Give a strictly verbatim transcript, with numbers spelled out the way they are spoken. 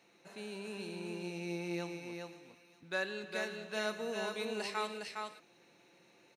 بل كذبوا بالحق